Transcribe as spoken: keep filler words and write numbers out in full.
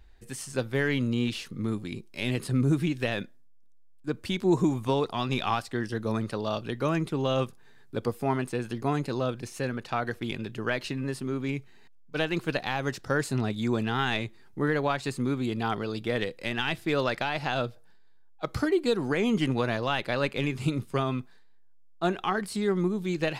This is a very niche movie, and it's a movie that the people who vote on the Oscars are going to love. They're going to love the performances. They're going to love the cinematography and the direction in this movie. But I think for the average person like you and I, we're going to watch this movie and not really get it. And I feel like I have a pretty good range in what I like. I like anything from an artsier movie that